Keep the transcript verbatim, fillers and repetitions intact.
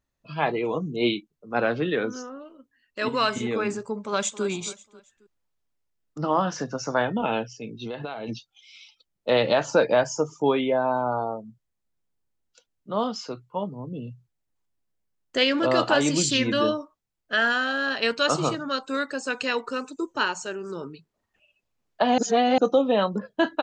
Cara, eu amei. É maravilhoso. Não. Eu gosto de E eu, coisa com plot twist. nossa, então você vai amar, assim, de verdade. É, essa, essa foi a. Nossa, qual o nome? Tem uma que eu Ah, tô a Iludida. assistindo. Ah, eu tô Aham. assistindo uma turca, só que é O Canto do Pássaro o nome. É, é, eu tô vendo.